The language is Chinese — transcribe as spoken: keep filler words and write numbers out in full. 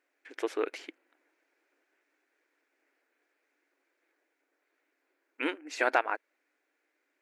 是做错的题。嗯，你喜欢打麻